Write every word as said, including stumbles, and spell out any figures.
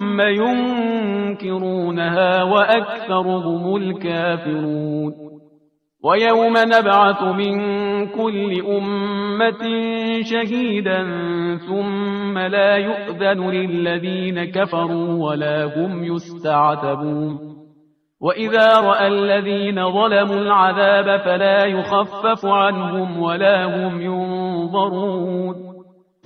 ثم ينكرونها وأكثرهم الكافرون ويوم نبعث من كل أمة شهيدا ثم لا يؤذن للذين كفروا ولا هم يستعتبون وإذا رأى الذين ظلموا العذاب فلا يخفف عنهم ولا هم ينظرون